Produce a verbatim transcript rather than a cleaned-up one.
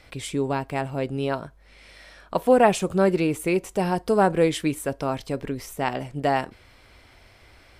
is jóvá kell hagynia. A források nagy részét tehát továbbra is visszatartja Brüsszel, de